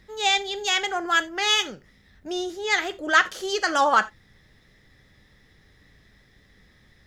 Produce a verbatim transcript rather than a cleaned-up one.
แย้มยิ้มแย้มเป็นวันๆแม่งมีเหี้ยอะไรให้กูรับขี้ตลอด